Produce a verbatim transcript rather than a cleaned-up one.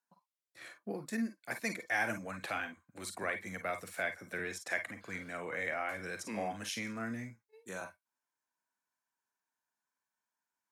Well, didn't I think Adam one time was griping about the fact that there is technically no A I, that it's mm. all machine learning? Yeah.